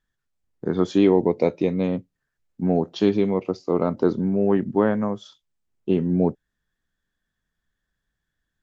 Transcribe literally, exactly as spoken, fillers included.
Eso sí, Bogotá tiene muchísimos restaurantes muy buenos y mu-